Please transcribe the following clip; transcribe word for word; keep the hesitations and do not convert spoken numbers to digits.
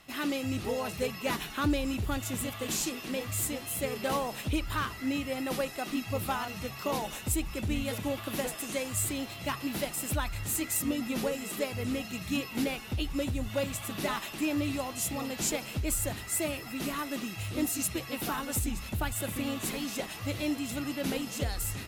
How many bars they got? How many punches if they shit makes sense at all? Hip-hop needing a wake-up, he provided the call. Sick of B S gon' confess today's scene. Got me vexed, it's like six million ways that a nigga get neck. Eight million ways to die. Damn, they all just wanna check. It's a sad reality. M C spitting fallacies. Fights of fantasia. The indies really the majors.